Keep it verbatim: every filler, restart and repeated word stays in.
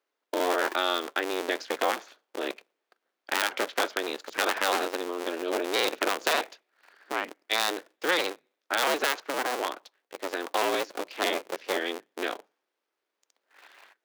or um, I need next week off. Like, I have to express my needs, because how the hell is anyone going to know what I need if I don't say it? Right. And three, I always ask for what I want, because I'm always okay with hearing no.